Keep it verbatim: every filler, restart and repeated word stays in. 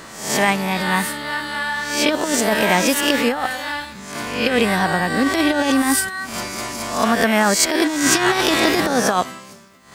味わいになります。塩麹だけで味付け不要。料理の幅がぐんと広がります。お求めはお近くの日曜マーケットでどうぞ。